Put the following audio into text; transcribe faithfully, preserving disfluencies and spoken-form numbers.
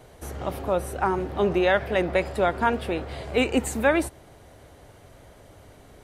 Of course, um, on the airplane back to our country, it, it's very